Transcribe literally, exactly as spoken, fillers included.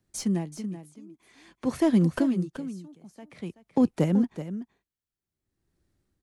pour faire une communication consacrée au thème